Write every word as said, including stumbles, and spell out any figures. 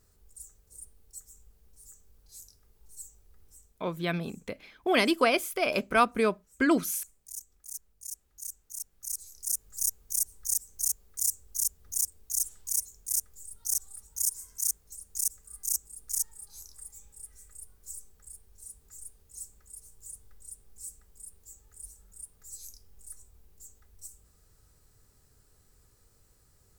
Ovviamente. Una di queste è proprio plus.